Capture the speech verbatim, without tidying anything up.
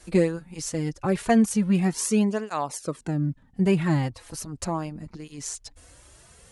"Go," he said. "I fancy we have seen the last of them," and they had, for some time at least.